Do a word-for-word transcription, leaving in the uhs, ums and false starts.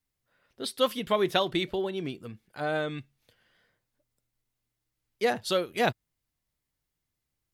The stuff you'd probably tell people when you meet them. Um, yeah, so, yeah.